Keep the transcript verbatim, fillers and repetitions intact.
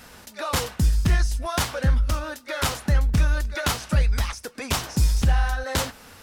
Go, this one for them hood girls, them good girls, straight masterpieces, styling.